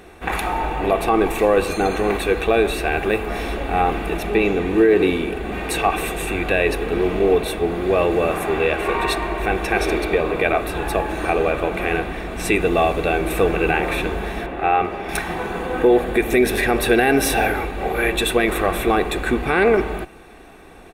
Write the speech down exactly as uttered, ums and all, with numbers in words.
Well, our time in Flores is now drawing to a close, sadly. Um, it's been a really tough few days, but the rewards were well worth all the effort. Just fantastic to be able to get up to the top of Kilauea volcano, see the lava dome, film it in action. Um, all good things have come to an end, so we're just waiting for our flight to Kupang.